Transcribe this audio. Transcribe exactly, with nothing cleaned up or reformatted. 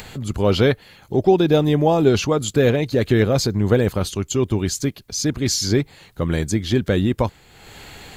du projet. Au cours des derniers mois, le choix du terrain qui accueillera cette nouvelle infrastructure touristique s'est précisé, comme l'indique Gilles Payet, porte